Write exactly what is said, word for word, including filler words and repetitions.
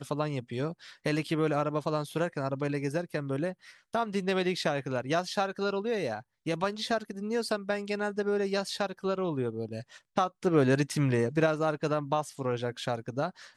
falan yapıyor. Hele ki böyle araba falan sürerken, arabayla gezerken böyle tam dinlemelik şarkılar. Yaz şarkılar oluyor ya. Yabancı şarkı dinliyorsam ben genelde böyle yaz şarkıları oluyor böyle. Tatlı böyle ritimli. Biraz arkadan bas vuracak şarkıda.